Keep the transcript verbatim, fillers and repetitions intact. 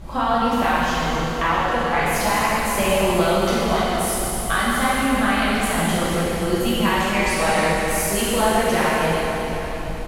Quality fashion without the price tag. Say hello to Quince. I'm finding high-end essentials like cozy cashmere sweater, sleek leather jacket,